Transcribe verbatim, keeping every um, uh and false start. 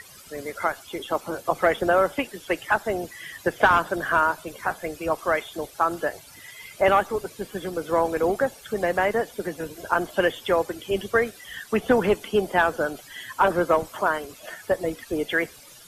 in the Christchurch op- operation. They were effectively cutting the staff in half and cutting the operational funding. And I thought this decision was wrong in August when they made it because it was an unfinished job in Canterbury. We still have ten thousand unresolved claims that need to be addressed